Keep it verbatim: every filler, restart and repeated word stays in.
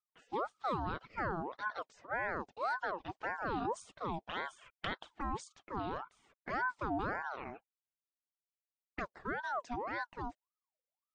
You feel at home in its world even if the landscape is, at first glance, unfamiliar. According to Michael